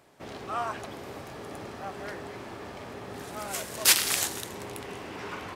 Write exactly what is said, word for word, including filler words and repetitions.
Ah, that hurt. Ah,